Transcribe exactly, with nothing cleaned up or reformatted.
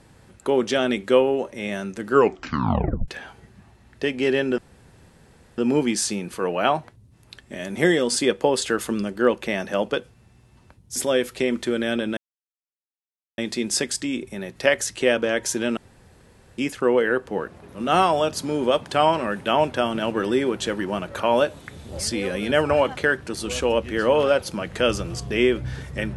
Go Johnny Go and the girl did get into the movie scene for a while. And here you'll see a poster from The Girl Can't Help It. His life came to an end in nineteen sixty in a taxicab accident at Heathrow Airport. Well, now let's move uptown or downtown Alberley, whichever you want to call it. See, uh, you never know what characters will show up here. Oh, that's my cousins, Dave and